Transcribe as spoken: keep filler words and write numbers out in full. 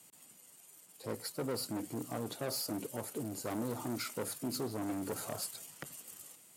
Texte des Mittelalters sind oft in Sammelhandschriften zusammengefasst.